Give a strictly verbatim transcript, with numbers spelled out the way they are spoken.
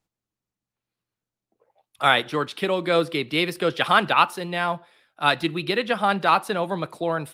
All right, George Kittle goes. Gabe Davis goes. Jahan Dotson now. Uh, did we get a Jahan Dotson over McLaurin